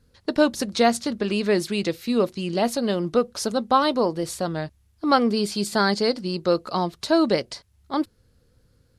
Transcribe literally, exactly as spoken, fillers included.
The Pope suggested believers read a few of the lesser-known books of the Bible this summer. Among these he cited the Book of Tobit. On